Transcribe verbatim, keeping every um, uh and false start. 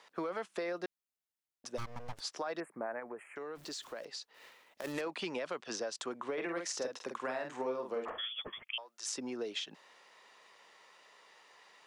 Whoever failed to them in the slightest manner was sure of disgrace, and no king ever possessed to a greater extent the grand royal virtue called dissimulation.